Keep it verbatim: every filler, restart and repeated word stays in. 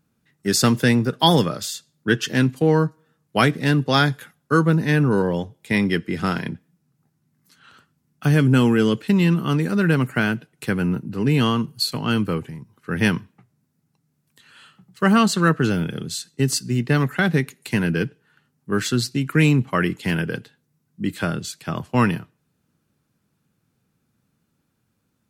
is something that all of us, rich and poor, white and black, urban and rural, can get behind. I have no real opinion on the other Democrat, Kevin DeLeon, so I am voting for him. For House of Representatives, it's the Democratic candidate versus the Green Party candidate, because California.